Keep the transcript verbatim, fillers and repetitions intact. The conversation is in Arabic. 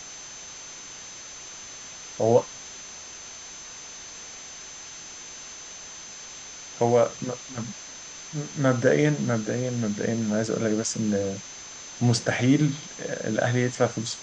هو هو م- م- مبدئيا مبدئيا مبدئيا انا عايز اقول لك بس ان مستحيل الاهلي يدفع فلوس